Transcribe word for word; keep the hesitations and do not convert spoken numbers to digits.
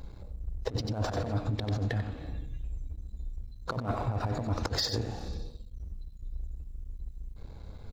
thì chúng ta phải có mặt một trăm phần trăm. Có mặt là phải có mặt thực sự.